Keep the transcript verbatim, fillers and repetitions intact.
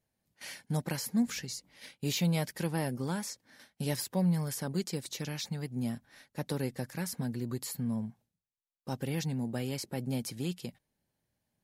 Но, проснувшись, еще не открывая глаз, я вспомнила события вчерашнего дня, которые как раз могли быть сном. По-прежнему, боясь поднять веки,